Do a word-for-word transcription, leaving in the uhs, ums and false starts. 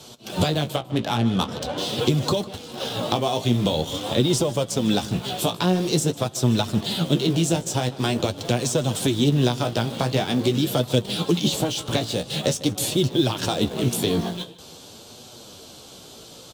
Weil das was mit einem macht. Im Kopf, aber auch im Bauch. Es ist auch was zum Lachen. Vor allem ist es was zum Lachen. Und in dieser Zeit, mein Gott, da ist er doch für jeden Lacher dankbar, der einem geliefert wird. Und ich verspreche, es gibt viele Lacher in dem Film.